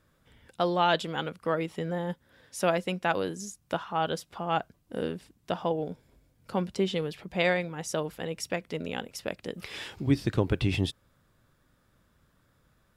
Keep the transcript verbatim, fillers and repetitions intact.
a large amount of growth in there. So I think that was the hardest part of the whole competition, was preparing myself and expecting the unexpected. With the competitions,